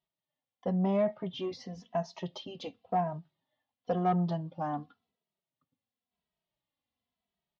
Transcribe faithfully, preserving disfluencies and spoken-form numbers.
The mayor produces a strategic plan, the London Plan.